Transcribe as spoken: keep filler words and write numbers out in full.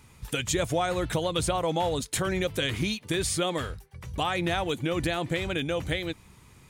The Jeff Weiler Columbus Auto Mall is turning up the heat this summer. Buy now with no down payment and no payment.